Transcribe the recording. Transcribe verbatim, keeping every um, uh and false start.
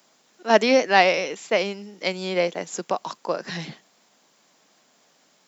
but did you like set in any that is like super awkward kind